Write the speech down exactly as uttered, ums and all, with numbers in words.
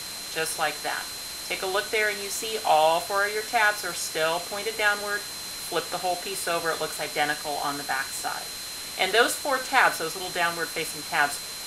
just like that. Take a look there and you see all four of your tabs are still pointed downward. Flip the whole piece over, it looks identical on the back side. And those four tabs, those little downward facing tabs,